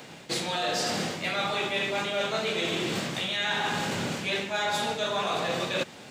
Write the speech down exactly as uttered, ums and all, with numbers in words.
Smallest એમાં કોઈ ફેરફારની વાત નથી કરી. અહીંયા ફેરફાર શું કરવાનો છે તો કે